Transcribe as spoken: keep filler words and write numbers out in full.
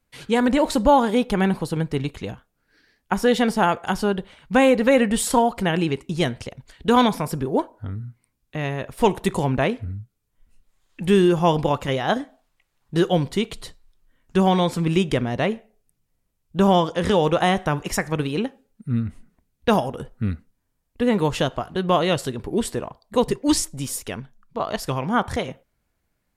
Ja, men det är också bara rika människor som inte är lyckliga. Alltså jag känner så här, alltså, vad, är det, vad är det du saknar i livet egentligen? Du har någonstans att bo. Mm. Eh, folk tycker om dig. Mm. Du har en bra karriär. Du är omtyckt. Du har någon som vill ligga med dig. Du har råd att äta exakt vad du vill. Mm. Det har du. Mm. Du kan gå och köpa. Du bara, jag är sugen på ost idag. Gå till ostdisken. Bara, jag ska ha de här tre.